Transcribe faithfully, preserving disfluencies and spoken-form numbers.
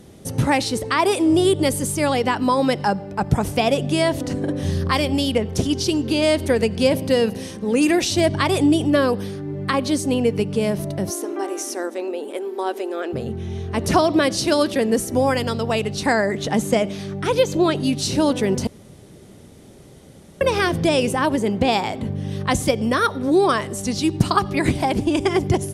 It's precious. I didn't need necessarily at that moment a, a prophetic gift. I didn't need a teaching gift or the gift of leadership. I didn't need, no, I just needed the gift of somebody serving me and loving on me. I told my children this morning on the way to church, I said, I just want you children to, two and a half days I was in bed. I said, not once did you pop your head in to